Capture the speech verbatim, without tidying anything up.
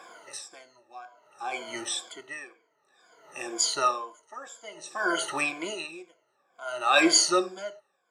than what I used to do. And so, first things first, we need an isometric